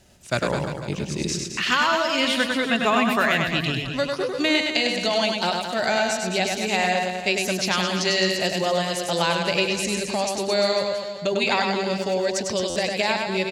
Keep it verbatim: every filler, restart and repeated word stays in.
federal agencies. How is recruitment going for M P D? Recruitment is going up for us. Yes, we have faced some challenges as well as a lot of the agencies across the world, but we are moving forward to close that gap. We have